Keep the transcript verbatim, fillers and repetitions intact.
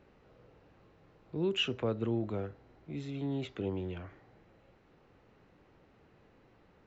Лучше подруга, извинись про меня.